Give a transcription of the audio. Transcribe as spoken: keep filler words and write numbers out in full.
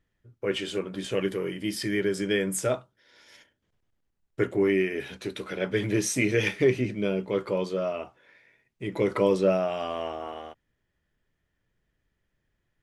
Poi ci sono di solito i vizi di residenza, per cui ti toccherebbe investire in qualcosa, in qualcosa